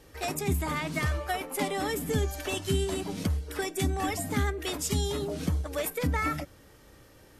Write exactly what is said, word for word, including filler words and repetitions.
قطع زردم قطع رو زود بگیر، کدوم مرسم بچین واسه وقت